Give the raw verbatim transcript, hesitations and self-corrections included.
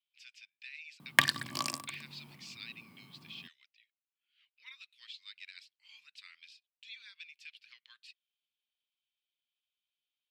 to today's episode, I have some exciting news to share with you. One of the questions I get asked all the time is, do you have any tips to help our team?